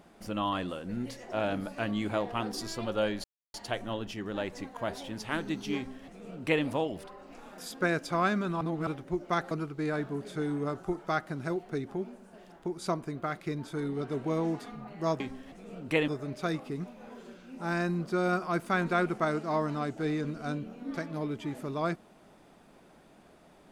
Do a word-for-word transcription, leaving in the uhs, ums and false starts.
an island, um, and you help answer some of those technology-related questions. How did you get involved? Spare time, and I wanted to put back, wanted to be able to uh, put back and help people, put something back into uh, the world rather, get rather than taking. And uh, I found out about R N I B and, and Technology for Life.